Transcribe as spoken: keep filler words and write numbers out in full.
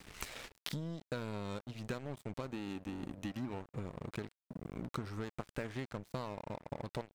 qui euh, évidemment ne sont pas des, des, des livres euh, que, que je vais partager comme ça en, en, en temps de